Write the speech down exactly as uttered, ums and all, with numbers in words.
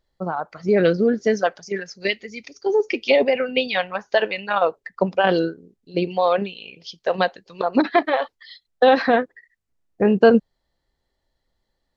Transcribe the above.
O sea, al pasillo de los dulces o al pasillo de los juguetes y pues cosas que quiere ver un niño, no estar viendo que compra el limón y el jitomate tu mamá. Ajá. Entonces,